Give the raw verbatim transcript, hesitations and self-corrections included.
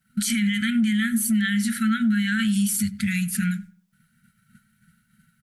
Çevreden gelen sinerji falan bayağı iyi hissettiriyor insana.